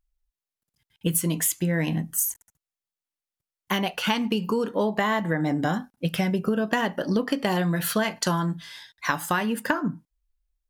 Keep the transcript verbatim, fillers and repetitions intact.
It's an experience. And it can be good or bad, remember. It can be good or bad. But look at that and reflect on how far you've come.